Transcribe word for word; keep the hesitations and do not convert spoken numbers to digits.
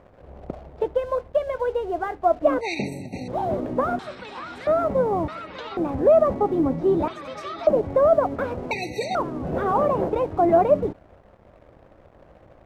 Chequemos qué me voy a llevar, Poppy. ¡Vamos, todo! Las nuevas Poppy mochilas, de todo, hasta yo. Ahora en tres colores y...